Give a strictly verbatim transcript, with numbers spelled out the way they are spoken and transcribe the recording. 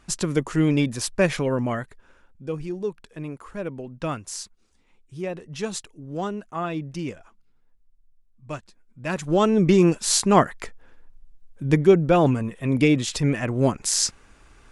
The rest of the crew needs a special remark, though he looked an incredible dunce. He had just one idea, but that one being snark. The good bellman engaged him at once.